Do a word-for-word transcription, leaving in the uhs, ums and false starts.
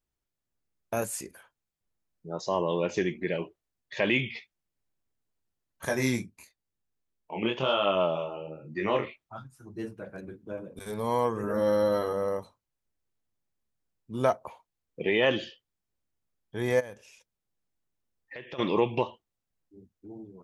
اسيا. يا صعبة أوي، آسيا دي كبيرة أوي. خليج. خليج. عملتها دينار. عكس الدلتا خلي بالك. دينار آه... لا. ريال. ريال. حتة من أوروبا.